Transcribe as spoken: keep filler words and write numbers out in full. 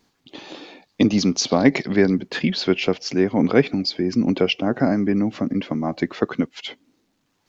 In diesem Zweig werden Betriebswirtschaftslehre und Rechnungswesen unter starker Einbindung von Informatik verknüpft.